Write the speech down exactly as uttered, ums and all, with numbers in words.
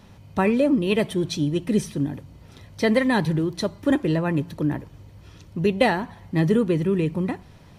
పళ్ళెం నీడ చూచి విక్రిస్తున్నాడు. చంద్రనాథుడు చప్పున పిల్లవాణ్ణి ఎత్తుకున్నాడు. బిడ్డ నదురు బెదురు లేకుండా